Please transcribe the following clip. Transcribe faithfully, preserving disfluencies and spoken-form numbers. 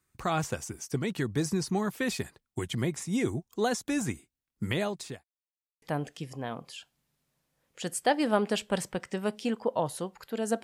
processes to make your business more efficient, which makes you less busy. MailChimp. Tantki wnętrz. Przedstawię Wam też perspektywę kilku osób, które